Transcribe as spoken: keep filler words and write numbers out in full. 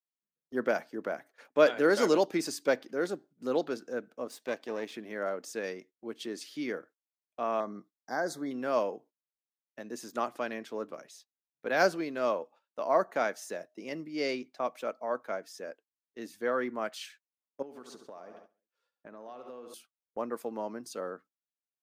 You're back. You're back. But right, there is sorry. a little piece of spec. There's a little bit of speculation here, I would say, which is here. Um, as we know, and this is not financial advice, but as we know, the archive set, the N B A Top Shot archive set, is very much oversupplied, and a lot of those wonderful moments are